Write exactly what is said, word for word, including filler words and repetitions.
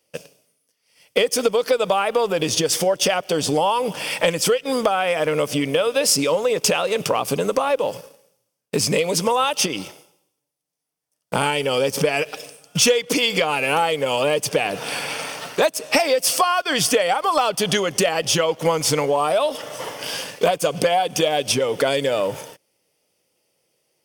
It's the book of the Bible that is just four chapters long, and it's written by, I don't know if you know this, the only Italian prophet in the Bible. His name was Malachi. I know, that's bad. J P got it. I know, that's bad. That's, hey, it's Father's Day. I'm allowed to do a dad joke once in a while. That's a bad dad joke, I know.